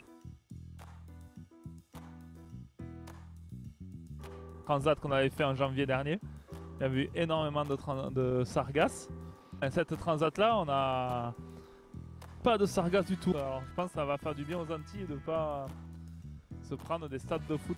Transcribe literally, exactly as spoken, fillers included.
Transat qu'on avait fait en janvier dernier. Il y a eu énormément de, de sargasses. Et cette transat là, on a pas de sargasses du tout. Alors je pense que ça va faire du bien aux Antilles de ne pas se prendre des stades de foot